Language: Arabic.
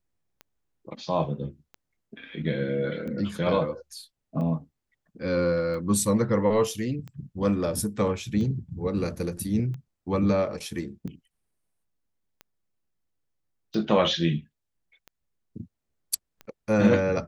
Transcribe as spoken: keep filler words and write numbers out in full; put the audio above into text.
لا، صعب ده. إجا- اديك خيارات. اختيارات. اه. آه بص، عندك أربعة وعشرين ولا ستة وعشرين ولا تلاتين ولا عشرين؟ ستة وعشرين. آه لا،